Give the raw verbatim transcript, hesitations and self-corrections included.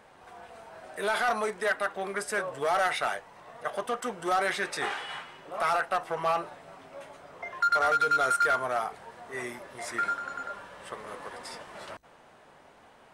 এলাকার মধ্যে একটা কংগ্রেসের জোয়ার আসায় কতটুক জোয়ার এসেছে তার একটা প্রমাণ করার জন্য আজকে আমরা এই মিছিল সংগ্রহ করেছি।